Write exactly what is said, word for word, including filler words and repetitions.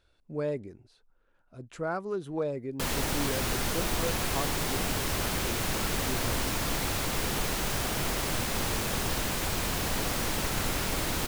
Wagons. A traveler's wagon would be as the simplest possible.